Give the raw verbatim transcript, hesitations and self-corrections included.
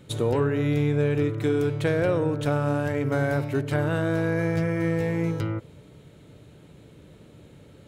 Story that it could tell time after time.